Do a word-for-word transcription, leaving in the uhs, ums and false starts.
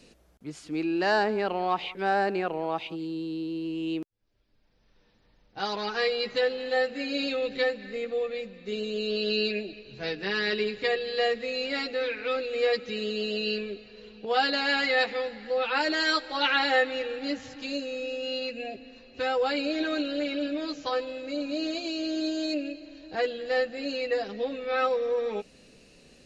بسم الله الرحمن الرحيم أرأيت الذي يكذب بالدين فذلك الذي يدع اليتيم ولا يحض على طعام المسكين فويل للمصلين الذين هم عن